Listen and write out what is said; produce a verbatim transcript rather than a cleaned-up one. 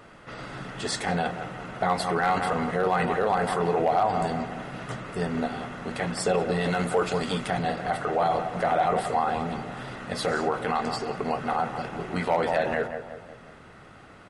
just kind of bounced around from airline to airline for a little while, and then then uh, we kind of settled in. Unfortunately, he kind of, after a while, got out of flying and, and started working on the slope and whatnot, but we've always had an air